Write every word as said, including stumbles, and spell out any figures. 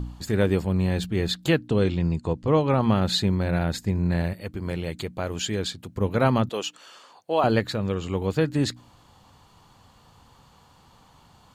Στη ραδιοφωνία ες μπι ες και το ελληνικό πρόγραμμα. Σήμερα στην επιμέλεια και παρουσίαση του προγράμματος ο Αλέξανδρος Λογοθέτης.